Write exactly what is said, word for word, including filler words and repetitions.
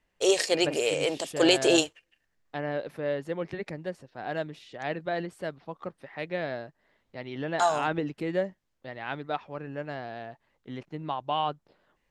ايه خريج بس إيه؟ انت في مش كلية ايه؟ انا في زي ما قلت لك هندسه، فانا مش عارف بقى، لسه بفكر في حاجه يعني اللي انا اه. اعمل كده، يعني عامل بقى حوار اللي انا الاتنين مع بعض،